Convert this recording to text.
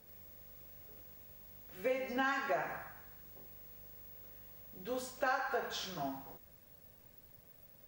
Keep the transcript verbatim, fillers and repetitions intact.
Веднага. Достатъчно.